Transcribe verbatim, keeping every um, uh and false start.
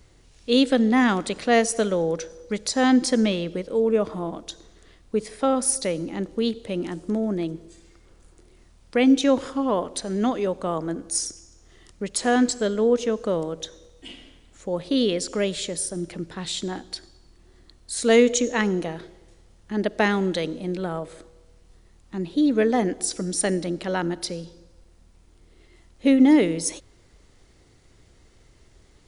Even now, declares the Lord, return to me with all your heart, with fasting and weeping and mourning. Rend your heart and not your garments. Return to the Lord your God, for he is gracious and compassionate, slow to anger and abounding in love, and he relents from sending calamity. Who knows?